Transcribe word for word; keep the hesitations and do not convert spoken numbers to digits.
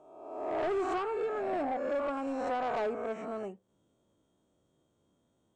काही प्रश्न नाही.